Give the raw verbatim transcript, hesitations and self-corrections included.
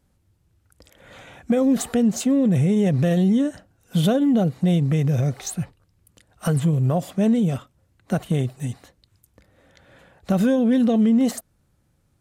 Met ons pensioen hier in België zijn dat niet bij de hoogste. Also nog weniger, dat gaat niet. Daarvoor wil de minister